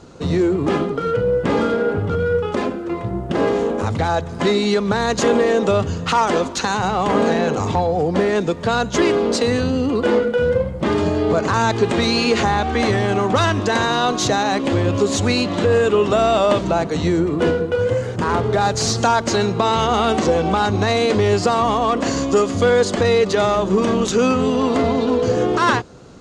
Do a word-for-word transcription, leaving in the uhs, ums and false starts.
You, I've got me a mansion in the heart of town and a home in the country too. But I could be happy in a rundown shack with a sweet little love like you. I've got stocks and bonds and my name is on the first page of Who's Who.